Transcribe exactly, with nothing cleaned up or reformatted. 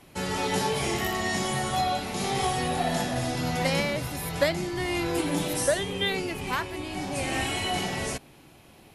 There's spinning, spinning is happening here.